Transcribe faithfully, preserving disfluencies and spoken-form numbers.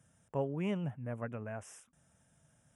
but win nevertheless.